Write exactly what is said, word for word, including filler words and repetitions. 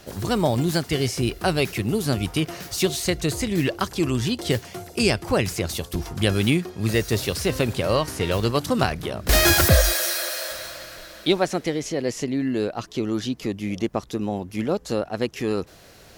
vraiment nous intéresser avec nos invités sur cette cellule archéologique et à quoi elle sert surtout. Bienvenue, vous êtes sur C F M Cahors, c'est l'heure de votre mag. Et on va s'intéresser à la cellule archéologique du département du Lot avec euh,